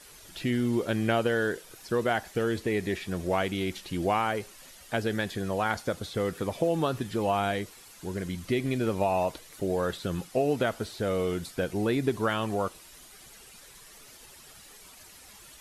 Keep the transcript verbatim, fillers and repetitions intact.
to another Throwback Thursday edition of Y D H T Y. As I mentioned in the last episode, for the whole month of July, we're going to be digging into the vault for some old episodes that laid the groundwork